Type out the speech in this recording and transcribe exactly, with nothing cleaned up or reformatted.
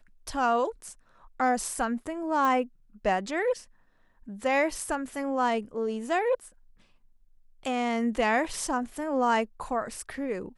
toads are something like badgers. They're something like lizards. And they're something like corkscrew.